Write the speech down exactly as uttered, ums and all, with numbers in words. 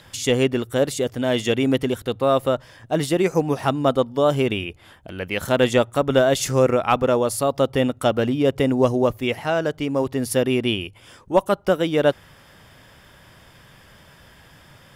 شهد القرش أثناء جريمة الاختطاف الجريح محمد الظاهري الذي خرج قبل أشهر عبر وساطة قبلية وهو في حالة موت سريري، وقد تغيرت